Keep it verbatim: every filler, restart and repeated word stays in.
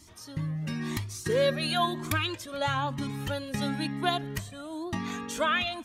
Stereo crying too loud, good friends and regret too. Trying